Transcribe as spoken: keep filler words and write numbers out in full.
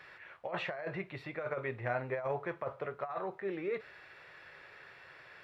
और शायद ही किसी का कभी ध्यान गया हो कि पत्रकारों के लिए